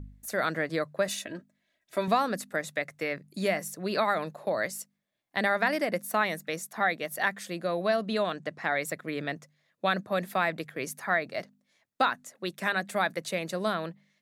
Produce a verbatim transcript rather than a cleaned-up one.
Sir Andre, your question. From Valmet's perspective, yes, we are on course, and our validated science-based targets actually go well beyond the Paris Agreement one point five degrees target. But we cannot drive the change alone,